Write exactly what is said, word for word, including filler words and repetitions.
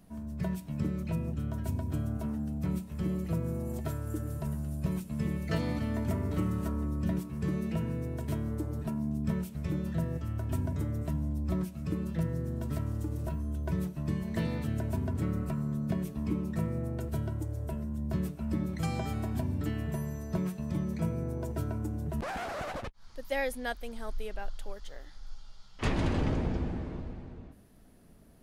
But there is nothing healthy about torture.